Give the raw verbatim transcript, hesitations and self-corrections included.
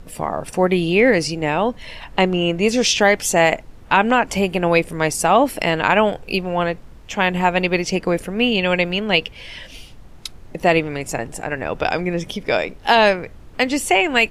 for forty years, you know? I mean, these are stripes that I'm not taking away from myself, and I don't even want to try and have anybody take away from me, you know what I mean? Like, if that even made sense, I don't know, but I'm going to keep going. Um, I'm just saying, like,